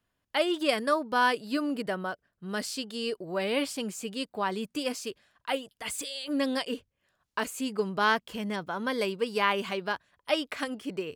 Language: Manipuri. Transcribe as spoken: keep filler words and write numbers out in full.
ꯑꯩꯒꯤ ꯑꯅꯧꯕ ꯌꯨꯝꯒꯤꯗꯃꯛ ꯃꯁꯤꯒꯤ ꯋꯥꯏꯌꯔꯁꯤꯡꯁꯤꯒꯤ ꯀ꯭ꯋꯥꯂꯤꯇꯤ ꯑꯁꯤ ꯑꯩ ꯇꯁꯦꯡꯅ ꯉꯛꯏ꯫ ꯑꯁꯤꯒꯨꯝꯕ ꯈꯦꯟꯅꯕ ꯑꯃ ꯂꯩꯕ ꯌꯥꯏ ꯍꯥꯏꯕ ꯑꯩ ꯈꯪꯈꯤꯗꯦ!